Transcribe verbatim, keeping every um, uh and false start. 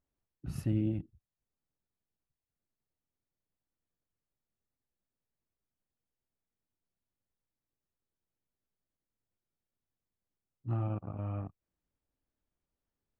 Sim, ah,